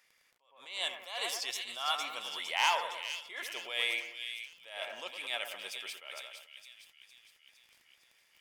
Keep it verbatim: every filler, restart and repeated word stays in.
But man, that is just not even reality. Here's the way that looking at it from this perspective.